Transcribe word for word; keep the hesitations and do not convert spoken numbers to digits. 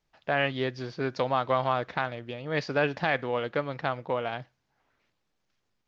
但是也只是走马观花的看了一遍，因为实在是太多了，根本看不过来。